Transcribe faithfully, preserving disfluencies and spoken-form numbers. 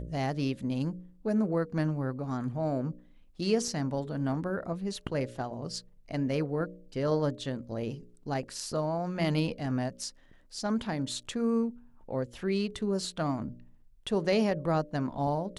That evening, when the workmen were gone home, he assembled a number of his playfellows, and they worked diligently, like so many emmets, sometimes two or three to a stone, till they had brought them all